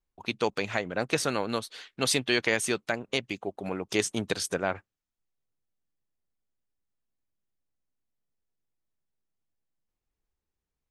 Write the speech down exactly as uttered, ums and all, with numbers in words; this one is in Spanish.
poquito Oppenheimer, aunque eso no, no, no siento yo que haya sido tan épico como lo que es Interestelar.